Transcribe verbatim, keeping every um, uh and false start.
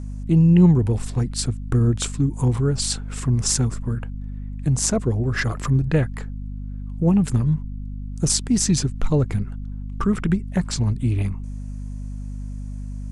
Innumerable flights of birds flew over us from the southward, and several were shot from the deck. One of them, a species of pelican, proved to be excellent eating.